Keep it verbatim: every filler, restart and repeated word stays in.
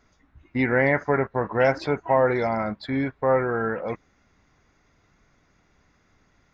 He ran for the Progressive Party on two further occasions.